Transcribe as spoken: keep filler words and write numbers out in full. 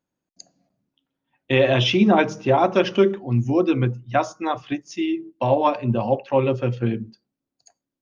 Er erschien als Theaterstück und wurde mit Jasna Fritzi Bauer in der Hauptrolle verfilmt.